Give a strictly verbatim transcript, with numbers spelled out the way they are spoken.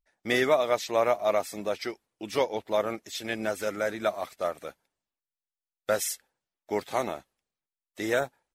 meyvə ağacları arasındakı uca otların içini nəzərləri ilə axtardı. Bəs qurd hanı? Deyə